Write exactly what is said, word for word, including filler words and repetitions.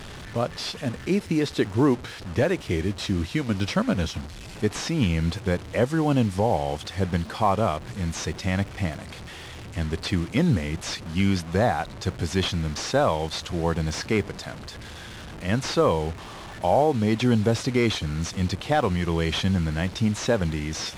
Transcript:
but an atheistic group dedicated to human determinism. It seemed that everyone involved had been caught up in satanic panic, and the two inmates used that to position themselves toward an escape attempt. And so, all major investigations into cattle mutilation in the nineteen seventies